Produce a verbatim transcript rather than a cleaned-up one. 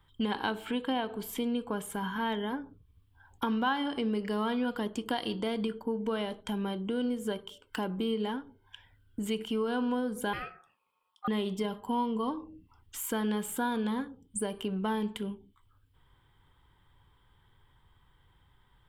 na Afrika ya Kusini kwa Sahara, ambayo imegawanywa katika idadi kubwa ya tamaduni za kikabila zikiwemo za Niger-Congo, sana sana za Kibantu.